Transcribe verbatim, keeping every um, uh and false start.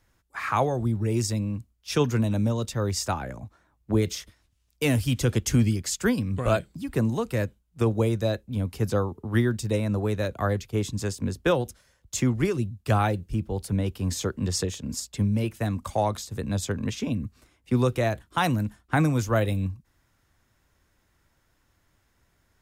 how are we raising children in a military style, which, you know, he took it to the extreme, right. But you can look at the way that, you know, kids are reared today and the way that our education system is built to really guide people to making certain decisions, to make them cogs to fit in a certain machine. If you look at Heinlein, Heinlein was writing